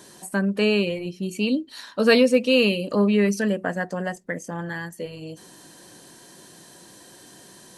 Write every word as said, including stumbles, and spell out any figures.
Bastante difícil. O sea, yo sé que obvio esto le pasa a todas las personas, eh